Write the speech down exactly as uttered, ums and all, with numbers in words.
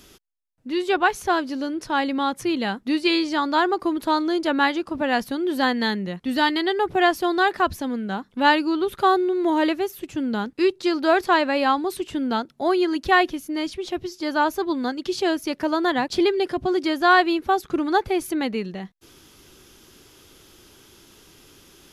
Düzce Başsavcılığı'nın talimatıyla Düzce İl Jandarma Komutanlığı'nca mercek operasyonu düzenlendi. Düzenlenen operasyonlar kapsamında vergi ulus kanunun muhalefet suçundan üç yıl dört ay ve yağma suçundan on yıl iki ay kesinleşmiş hapis cezası bulunan iki şahıs yakalanarak Çilimli Kapalı Cezaevi İnfaz Kurumu'na teslim edildi.